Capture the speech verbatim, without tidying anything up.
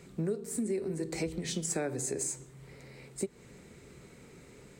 nutzen Sie unsere technischen Services.